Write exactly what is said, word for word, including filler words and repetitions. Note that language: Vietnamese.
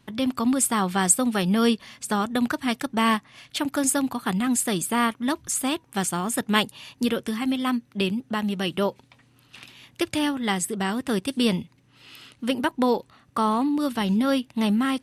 Đêm có mưa rào và dông vài nơi, gió đông cấp hai, cấp ba. Trong cơn dông có khả năng xảy ra lốc, sét và gió giật mạnh, nhiệt độ từ hai mươi lăm đến ba mươi bảy độ. Tiếp theo là dự báo thời tiết biển. Vịnh Bắc Bộ có mưa vài nơi, ngày mai